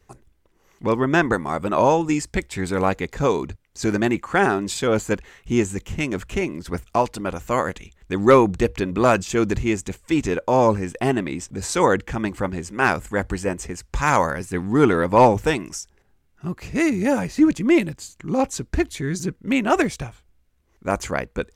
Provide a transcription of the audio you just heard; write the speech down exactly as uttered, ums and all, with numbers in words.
Well, remember, Marvin, all these pictures are like a code. So the many crowns show us that he is the King of Kings with ultimate authority. The robe dipped in blood showed that he has defeated all his enemies. The sword coming from his mouth represents his power as the ruler of all things. Okay, yeah, I see what you mean. It's lots of pictures that mean other stuff. That's right, but